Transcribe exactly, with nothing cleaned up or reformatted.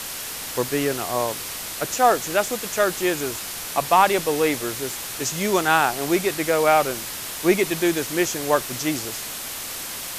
for being uh, a church. And that's what the church is, is a body of believers. It's, it's you and I, and we get to go out and we get to do this mission work for Jesus.